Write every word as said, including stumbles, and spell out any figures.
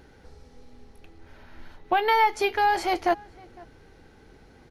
Pues nada, chicos, esta